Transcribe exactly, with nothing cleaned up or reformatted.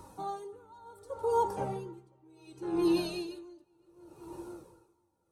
I love to proclaim it redeemed.